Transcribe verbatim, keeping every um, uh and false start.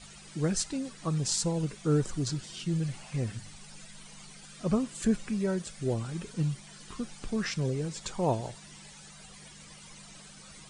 Resting on the solid earth was a human head, about fifty yards wide and proportionally as tall.